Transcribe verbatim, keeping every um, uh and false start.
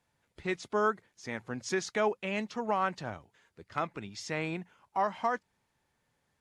Pittsburgh, San Francisco, and Toronto. The company saying, our hearts